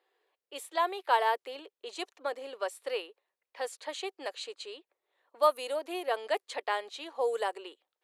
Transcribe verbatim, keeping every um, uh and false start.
इस्लामी काळातील इजिप्तमधील वस्त्रे ठसठशीत नक्षीची व विरोधी रंगच्छटांची होऊ लागली.